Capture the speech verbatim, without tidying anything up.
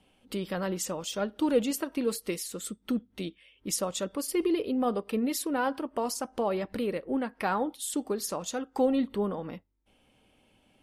i canali social, tu registrati lo stesso su tutti i social possibili in modo che nessun altro possa poi aprire un account su quel social con il tuo nome.